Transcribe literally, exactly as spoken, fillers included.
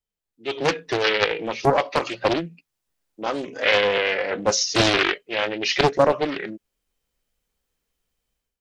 دوت نت مشهور أكتر في الخليج، تمام. آآ بس يعني مشكلة لارافيل إن